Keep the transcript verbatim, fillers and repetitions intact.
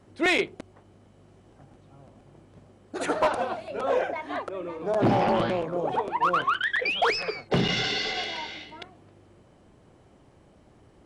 three. no. No, no, no, no, no, no, no, no.